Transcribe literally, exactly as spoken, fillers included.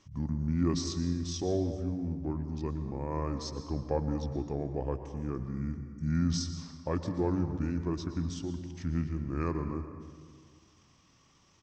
Dormia assim, só ouvia o barulho dos animais, acampar mesmo, botar uma barraquinha ali. Isso, aí tu dorme bem, parece aquele sono que te regenera, né?